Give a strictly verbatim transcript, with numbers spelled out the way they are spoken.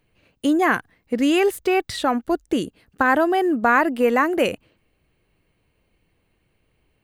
ᱤᱧᱟᱹᱜ real estate ᱥᱚᱢᱯᱚᱛᱛᱤ ᱯᱟᱨᱚᱢᱮᱱ ᱵᱟᱨ ᱜᱮᱞᱟᱝ ᱨᱮ